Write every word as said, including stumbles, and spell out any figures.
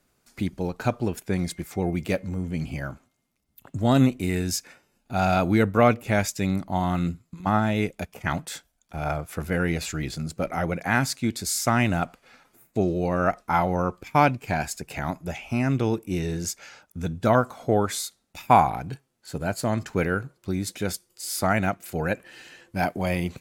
people a couple of things before we get moving here. One is uh, we are broadcasting on my account uh, for various reasons, but I would ask you to sign up for our podcast account. The handle is The Dark Horse Pod. So that's on Twitter. Please just sign up for it. That way